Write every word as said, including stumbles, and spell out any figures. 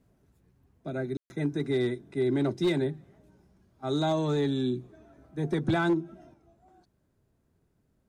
para que la gente que, que menos tiene, al lado del, de este plan